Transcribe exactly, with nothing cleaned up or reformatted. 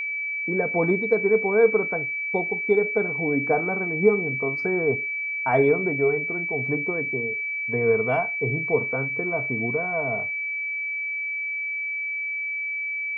Y la política tiene poder, pero tampoco quiere perjudicar la religión. Y entonces ahí es donde yo entro en conflicto de que de verdad es importante la figura